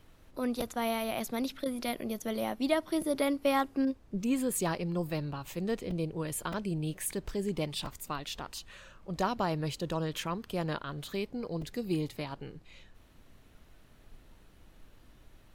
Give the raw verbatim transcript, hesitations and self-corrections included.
Und jetzt war er ja erstmal nicht Präsident und jetzt will er ja wieder Präsident werden. Dieses Jahr im November findet in den U S A die nächste Präsidentschaftswahl statt. Und dabei möchte Donald Trump gerne antreten und gewählt werden.